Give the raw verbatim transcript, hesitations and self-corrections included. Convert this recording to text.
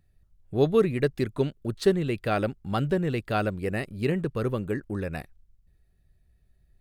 ஒவ்வொரு இடத்திற்கும் உச்சநிலை காலம் மந்தநிலை காலம் என இரண்டு பருவங்கள் உள்ளன.